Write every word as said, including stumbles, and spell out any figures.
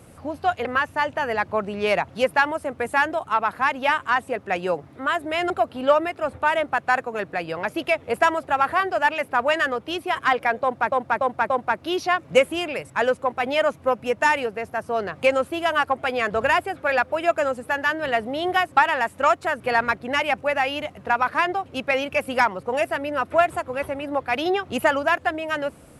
justo el más alta de la cordillera, y estamos empezando a bajar ya hacia el playón, más o menos cinco kilómetros para empatar con el playón. Así que estamos trabajando, darle esta buena noticia al cantón Paquilla, decirles a los compañeros propietarios de esta zona que nos sigan acompañando. Gracias por el apoyo que nos están dando en las mingas para las trochas, que la maquinaria pueda ir trabajando, y pedir que sigamos con esa misma fuerza, con ese mismo cariño, y saludar también a nuestros